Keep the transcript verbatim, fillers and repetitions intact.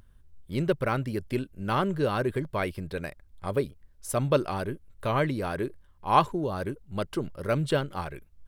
இந்த பிராந்தியத்தில் நான்கு ஆறுகள் பாய்கின்றன, அவை சம்பல் ஆறு, காளி ஆறு, ஆஹு ஆறு மற்றும் ரம்ஜான் ஆறு.